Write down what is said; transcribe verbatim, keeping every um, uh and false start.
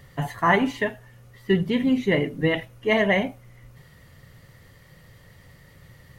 Das Reich se dirigeait vers Guéret.